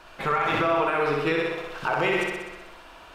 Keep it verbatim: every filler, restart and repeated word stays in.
Karate belt when I was a kid. I made it